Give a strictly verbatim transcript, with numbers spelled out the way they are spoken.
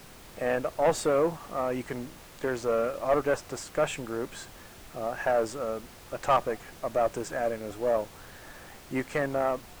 And also, uh, you can, there's a Autodesk discussion groups uh, has a, a topic about this add-in as well. You can uh,